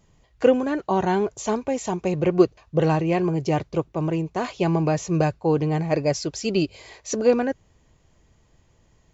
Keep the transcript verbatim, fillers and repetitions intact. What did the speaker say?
Kerumunan orang sampai-sampai berebut berlarian mengejar truk pemerintah yang membawa sembako dengan harga subsidi, sebagaimana